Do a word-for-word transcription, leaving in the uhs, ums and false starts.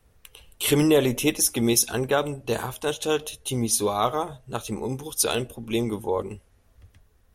Kriminalität ist gemäß Angaben der Haftanstalt Timișoara nach dem Umbruch zu einem Problem geworden.